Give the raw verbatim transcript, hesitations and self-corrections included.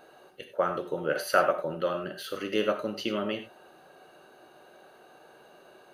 e quando conversava con donne sorrideva continuamente.